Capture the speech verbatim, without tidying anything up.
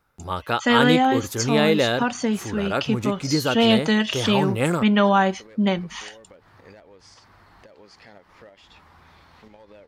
म्हाका आनीक Theuluoedd अडचणी toes आयल्यार porthaethwy फुडाराक म्हजें कितें cibwts जातलें rhaeadr तें हांव lliw नेणा. minoaidd nymff.